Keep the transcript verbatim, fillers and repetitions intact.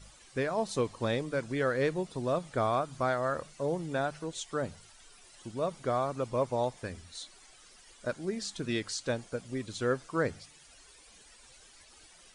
They also claim that we are able to love God by our own natural strength, to love God above all things, at least to the extent that we deserve grace.